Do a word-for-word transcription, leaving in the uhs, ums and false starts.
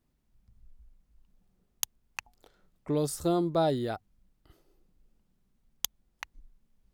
Klosren baya